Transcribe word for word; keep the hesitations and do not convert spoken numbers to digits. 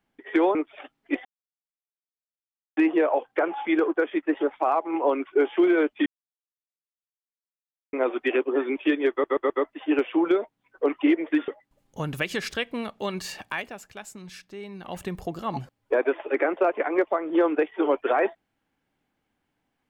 Ich sehe hier auch ganz viele unterschiedliche Farben und äh, Schule, also die repräsentieren hier wirklich ihre Schule und geben sich. Und welche Strecken und Altersklassen stehen auf dem Programm? Ja, das Ganze hat hier angefangen hier um sechzehn Uhr dreißig.